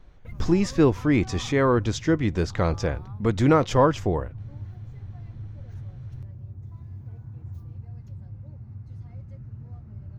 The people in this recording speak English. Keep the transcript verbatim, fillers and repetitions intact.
Please feel free to share or distribute this content, but do not charge for it.